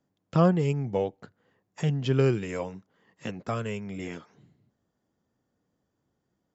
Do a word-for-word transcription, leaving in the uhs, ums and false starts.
Tan Eng Bock, Angela Leong, and Tan Eng Liang.